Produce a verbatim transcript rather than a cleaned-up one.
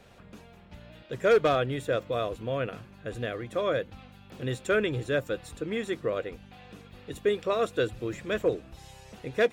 The Cobar New South Wales miner has now retired and is turning his efforts to music writing. It's been classed as bush metal, encapsulating